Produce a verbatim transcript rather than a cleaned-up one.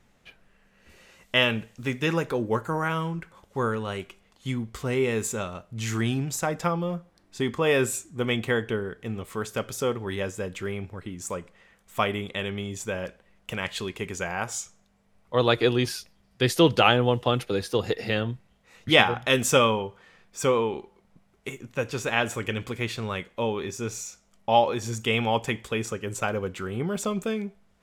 And they did like a workaround where like you play as uh, Dream Saitama. So you play as the main character in the first episode where he has that dream where he's like fighting enemies that can actually kick his ass. Or like at least they still die in one punch, but they still hit him. Yeah, something. and so so it, that just adds like an implication like, oh, is this all? Is this game all take place like inside of a dream or something?